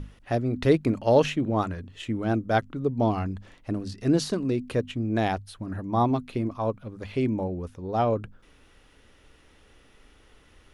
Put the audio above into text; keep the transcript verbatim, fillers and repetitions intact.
Having taken all she wanted, she ran back to the barn and was innocently catching gnats when her mama came out of the haymow with a loud